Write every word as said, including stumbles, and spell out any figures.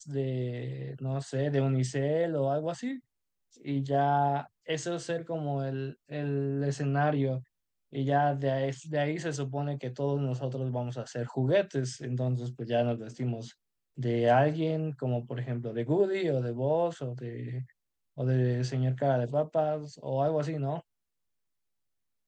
de, no sé, de Unicel o algo así, y ya eso ser como el, el escenario, y ya de ahí, de ahí se supone que todos nosotros vamos a hacer juguetes, entonces pues ya nos vestimos de alguien, como por ejemplo de Woody o de Buzz o de, o de señor cara de papas o algo así, ¿no?